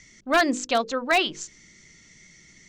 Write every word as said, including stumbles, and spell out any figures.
Run, Skelter, race!